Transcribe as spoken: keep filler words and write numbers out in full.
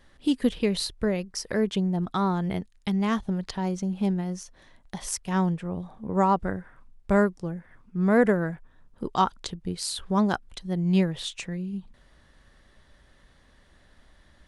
He could hear Spriggs urging them on and anathematizing him as a scoundrel, robber, burglar, murderer, who ought to be swung up to the nearest tree.